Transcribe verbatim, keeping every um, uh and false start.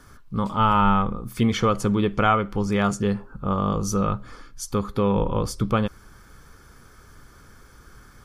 No a finišovať sa bude práve po zjazde z, z tohto stúpania.